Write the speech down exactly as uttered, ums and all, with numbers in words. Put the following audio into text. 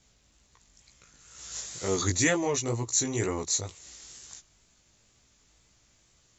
где можно вакцинироваться